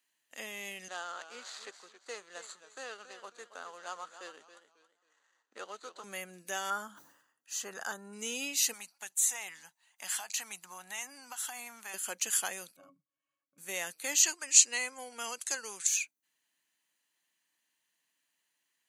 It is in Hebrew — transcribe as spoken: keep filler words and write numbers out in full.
לאיש שכותב, לסופר, לראות את העולם אחרת. לראות אותו מעמדה של אני שמתפצל, אחד שמתבונן בחיים ואחד שחי אותם. והקשר בין שניהם הוא מאוד קלוש.